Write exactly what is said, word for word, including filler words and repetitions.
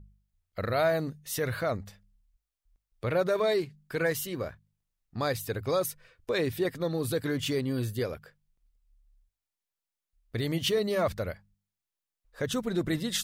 Райан Серхант. «Продавай красиво». Мастер-класс по эффектному заключению сделок. Примечание автора. Хочу предупредить, что